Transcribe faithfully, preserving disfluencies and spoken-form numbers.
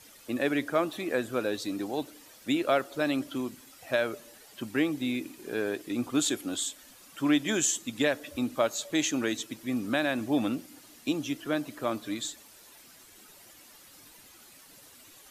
in every country as well as in the world, we are planning to have to bring the uh, inclusiveness to reduce the gap in participation rates between men and women in G twenty countries